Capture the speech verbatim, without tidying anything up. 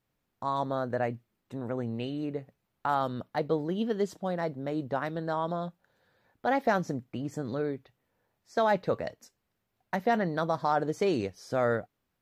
armor that I didn't really need. Um, I believe at this point I'd made diamond armor, but I found some decent loot, so I took it. I found another Heart of the Sea, so